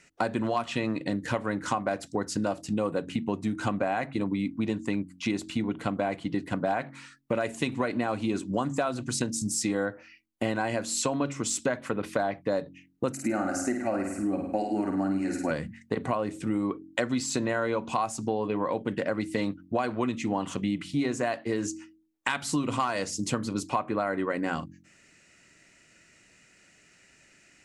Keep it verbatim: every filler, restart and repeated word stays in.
I've been watching and covering combat sports enough to know that people do come back. You know, we we didn't think G S P would come back. He did come back. But I think right now he is one thousand percent sincere. And I have so much respect for the fact that, let's be honest, they probably threw a boatload of money his way. They probably threw every scenario possible. They were open to everything. Why wouldn't you want Khabib? He is at his absolute highest in terms of his popularity right now.